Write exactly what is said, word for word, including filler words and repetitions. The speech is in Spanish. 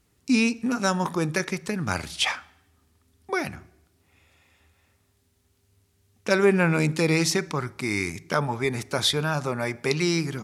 y nos damos cuenta que está en marcha. Bueno, tal vez no nos interese porque estamos bien estacionados, no hay peligro.